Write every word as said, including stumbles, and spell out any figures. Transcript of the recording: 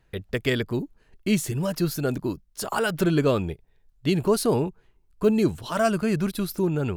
ఎట్టకేలకు ఈ సినిమా చూస్తున్నందుకు చాలా థ్రిల్గా ఉంది! దీని కోసం కొన్ని వారాలుగా ఎదురుచూస్తూ ఉన్నాను.